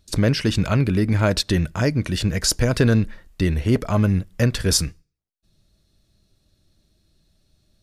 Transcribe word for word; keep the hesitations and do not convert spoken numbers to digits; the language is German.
menschlichen Angelegenheit den eigentlichen Expertinnen, den Hebammen, entrissen.